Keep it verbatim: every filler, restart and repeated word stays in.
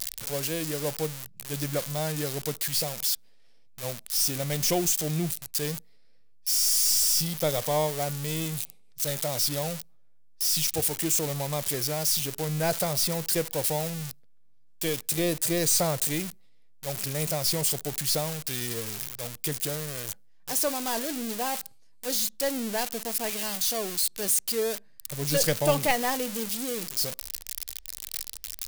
projet, il n'y aura pas de développement, il n'y aura pas de puissance. Donc, c'est la même chose pour nous, tu sais. Si par rapport à mes intentions, si je ne suis pas focus sur le moment présent, si je n'ai pas une attention très profonde, très, très, très centrée, donc l'intention ne sera pas puissante et euh, donc quelqu'un... Euh... À ce moment-là, l'univers, moi je dis que l'univers ne peut pas faire grand-chose parce que juste ton canal est dévié. C'est ça.